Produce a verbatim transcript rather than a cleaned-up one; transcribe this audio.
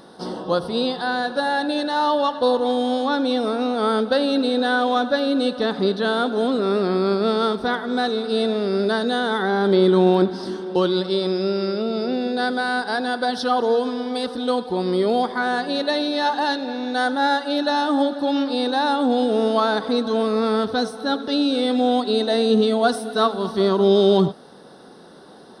وفي آذاننا وقر ومن بيننا وبينك حجاب فاعمل إننا عاملون قل إنما أنا بشر مثلكم يوحى إلي أنما إلهكم إله واحد فاستقيموا إليه واستغفروه